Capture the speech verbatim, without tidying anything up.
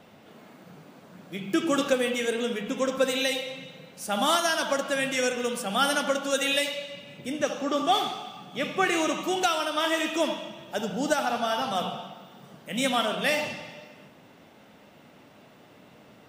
விட்டுக் கொடுக்க வேண்டியவர்களும் விட்டுக் கொடுப்பதில்லை, சமாதானப்படுத்த வேண்டியவர்களும் சமாதானப்படுத்துவதில்லை. இந்த குடும்பம் எப்படி ஒரு பூங்காவனமாக இருக்கும்? அது பூதாகரமாக மாறும். கண்ணியமானவர்களே,